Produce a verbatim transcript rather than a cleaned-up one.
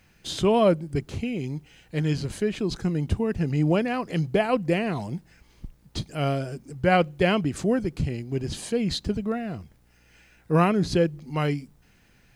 saw the king and his officials coming toward him, he went out and bowed down, t- uh, bowed down before the king with his face to the ground. Araunah said, my